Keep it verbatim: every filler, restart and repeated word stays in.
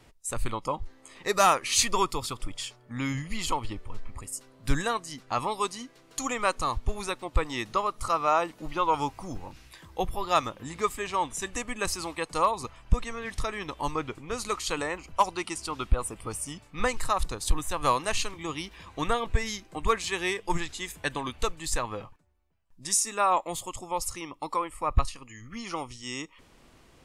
Ça fait longtemps. Et bah, je suis de retour sur Twitch, le huit janvier pour être plus précis. De lundi à vendredi, tous les matins pour vous accompagner dans votre travail ou bien dans vos cours. Au programme League of Legends, c'est le début de la saison quatorze, Pokémon Ultra Lune en mode Nuzlocke Challenge, hors de question de perdre cette fois-ci, Minecraft sur le serveur Nation Glory, on a un pays, on doit le gérer, objectif être dans le top du serveur. D'ici là, on se retrouve en stream encore une fois à partir du huit janvier.